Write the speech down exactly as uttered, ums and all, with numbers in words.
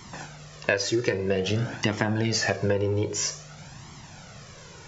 As you can imagine, their families have many needs.